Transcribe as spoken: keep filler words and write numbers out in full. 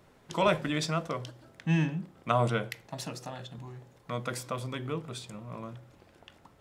Kolek, podívej se na to. Hmm. Nahoře. Tam se dostaneš, neboj. No tak tam jsem tak byl prostě, no, ale...